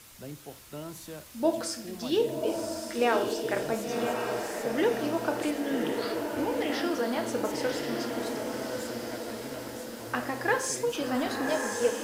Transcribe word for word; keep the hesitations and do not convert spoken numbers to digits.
Бокс в Диеппе, Кляус Карпадия, увлек его капризную душу, и он решил заняться боксерским искусством. А как раз случай занес меня в Диеппу.